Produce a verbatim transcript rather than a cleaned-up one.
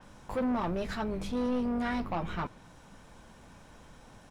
คุณหมอมีคำที่ง่ายกว่าค่ะ